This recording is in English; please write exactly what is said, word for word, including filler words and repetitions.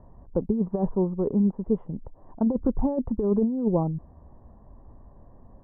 but these vessels were insufficient, and they prepared to build a new one.